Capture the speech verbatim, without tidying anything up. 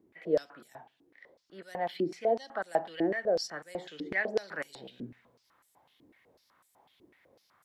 Etiòpia i beneficiada per l'aturada dels serveis socials del règim.